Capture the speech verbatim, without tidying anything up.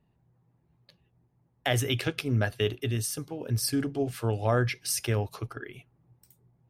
As a cooking method, it is simple and suitable for large-scale cookery.